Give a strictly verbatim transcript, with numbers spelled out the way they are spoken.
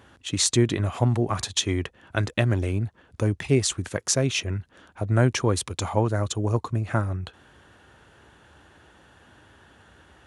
She stood in a humble attitude, and Emmeline, though pierced with vexation, had no choice but to hold out a welcoming hand.